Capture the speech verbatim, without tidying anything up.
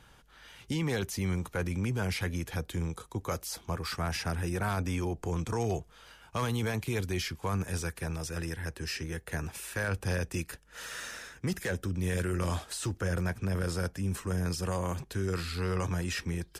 E-mail címünk pedig miben segíthetünk kukac marosvásárhelyi rádió pont ro. Amennyiben kérdésük van, ezeken az elérhetőségeken feltehetik. Mit kell tudni erről a szupernek nevezett influenza törzsről, amely ismét